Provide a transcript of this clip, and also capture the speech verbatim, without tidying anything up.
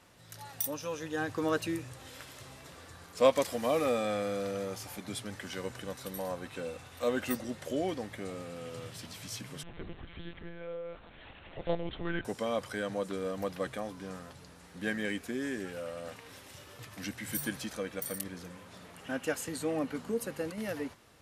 Bonjour Julien, comment vas-tu? Ça va pas trop mal, euh, ça fait deux semaines que j'ai repris l'entraînement avec, euh, avec le groupe pro, donc euh, c'est difficile parce qu'on fait beaucoup de physique, mais euh, content de retrouver les copains après un mois de, un mois de vacances bien, bien mérité, et euh, où j'ai pu fêter le titre avec la famille et les amis. Intersaison un peu courte cette année avec